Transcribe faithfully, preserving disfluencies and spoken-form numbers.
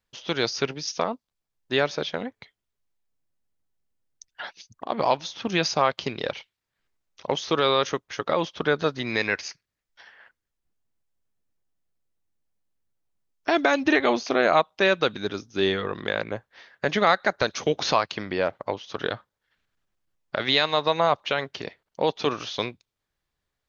Avusturya, Sırbistan. Diğer seçenek. Abi Avusturya sakin yer. Avusturya'da çok bir şey yok. Avusturya'da dinlenirsin. Ha, ben direkt Avusturya'ya atlayabiliriz diyorum yani. Yani çünkü hakikaten çok sakin bir yer Avusturya. Ya Viyana'da ne yapacaksın ki? Oturursun.